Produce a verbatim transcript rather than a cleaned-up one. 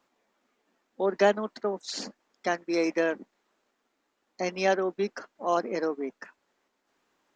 Organotrophs can be either anaerobic or aerobic.